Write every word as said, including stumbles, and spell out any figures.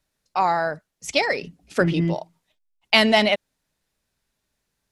are scary for mm-hmm. people. And then it